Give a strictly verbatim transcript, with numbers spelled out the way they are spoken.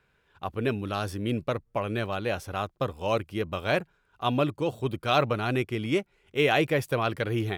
اپنے ملازمین پر پڑنے والے اثرات پر غور کیے بغیر عمل کو خود کار بنانے کے لیے اے آئی کا استعمال کر رہی ہیں۔